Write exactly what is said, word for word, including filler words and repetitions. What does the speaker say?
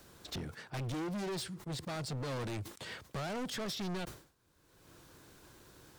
you. I gave you this responsibility, but I don't trust you enough